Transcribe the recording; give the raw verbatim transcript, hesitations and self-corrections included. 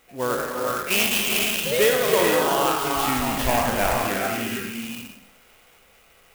were, were there's a lot to talk about here.